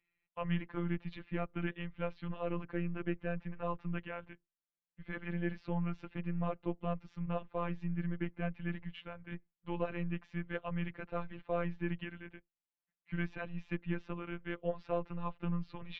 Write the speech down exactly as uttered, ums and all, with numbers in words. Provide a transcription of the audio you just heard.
Amerika üretici fiyatları enflasyonu Aralık ayında beklentinin altında geldi. Üfe verileri sonrası Fed'in Mart toplantısından faiz indirimi beklentileri güçlendi, dolar endeksi ve Amerika tahvil faizleri geriledi. Küresel hisse piyasaları ve ons altın haftanın son iş